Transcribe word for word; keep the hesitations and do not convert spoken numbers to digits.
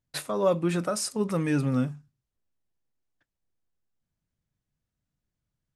Você falou, a bruxa tá solta mesmo, né?